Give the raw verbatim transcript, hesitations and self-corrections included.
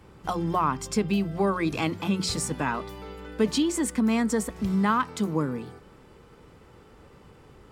A lot to be worried and anxious about. But Jesus commands us not to worry.